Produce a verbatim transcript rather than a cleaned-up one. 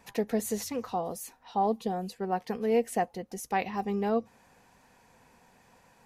After persistent calls, Hall-Jones reluctantly accepted despite having no